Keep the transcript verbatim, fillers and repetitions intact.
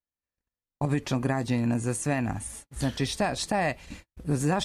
običnog građanina, za sve nas. Znači šta, šta je, zašto